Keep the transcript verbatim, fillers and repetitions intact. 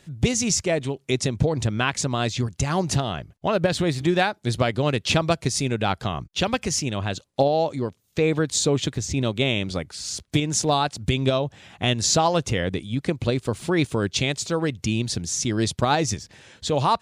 Busy schedule, it's important to maximize your downtime. One of the best ways to do that is by going to Chumba Casino dot com. Chumba Casino has all your favorite social casino games like spin slots, bingo, and solitaire that you can play for free for a chance to redeem some serious prizes. So hop